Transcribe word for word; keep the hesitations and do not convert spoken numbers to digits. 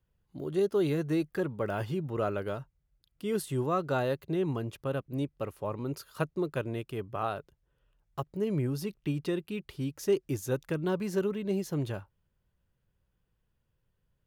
मुझे तो यह देख कर बड़ा ही बुरा लगा कि उस युवा गायक ने मंच पर अपनी परफ़ॉर्मेंस ख़त्म करने के बाद अपने म्यूज़िक टीचर की ठीक से इज़्ज़त करना भी ज़रूरी नहीं समझा।